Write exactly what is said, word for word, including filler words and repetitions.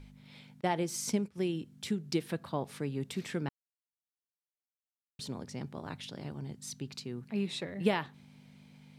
that is simply too difficult for you, too traumatic. Personal example, actually, I want to speak to. Are you sure? Yeah.